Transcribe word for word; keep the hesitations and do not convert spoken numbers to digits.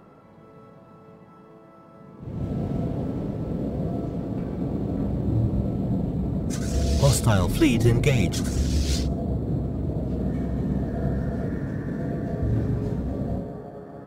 Hostile fleet engaged.